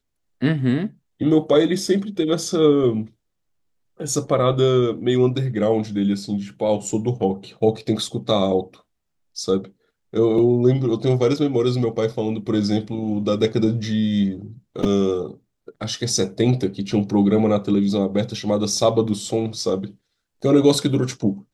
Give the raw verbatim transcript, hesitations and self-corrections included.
Uhum. E meu pai, ele sempre teve essa, essa parada meio underground dele, assim, de tipo, ah, eu sou do rock, rock tem que escutar alto, sabe? Eu, eu lembro, eu tenho várias memórias do meu pai falando, por exemplo, da década de, ah, acho que é setenta que tinha um programa na televisão aberta chamado Sábado Som, sabe? Que é um negócio que durou, tipo,